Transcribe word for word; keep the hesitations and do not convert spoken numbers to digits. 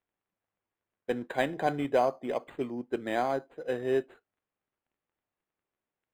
Wenn kein Kandidat die absolute Mehrheit erhält,